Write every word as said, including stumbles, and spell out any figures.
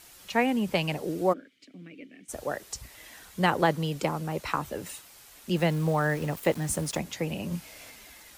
try anything. And it worked. Oh my goodness, it worked. And that led me down my path of even more, you know, fitness and strength training.